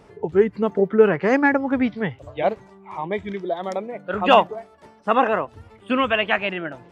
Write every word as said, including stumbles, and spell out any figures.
अबे इतना पॉपुलर है क्या मैडम के बीच में? यार हमें क्यों नहीं बुलाया मैडम ने? रुक जाओ, सब्र करो, सुनो पहले क्या कह रही है मैडम।